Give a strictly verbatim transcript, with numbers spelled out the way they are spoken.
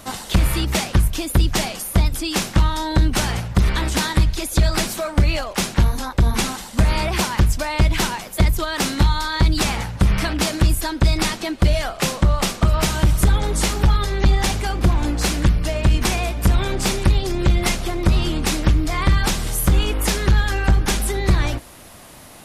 Kissy face, kissy face, sent to your phone, but I'm trying to kiss your lips for real. Uh-huh, uh-huh. Red hearts, red hearts, that's what I'm on, yeah. Come give me something I can feel. Oh, oh, oh. Don't you want me like I want you, baby? Don't you need me like I need you now? See tomorrow, but tonight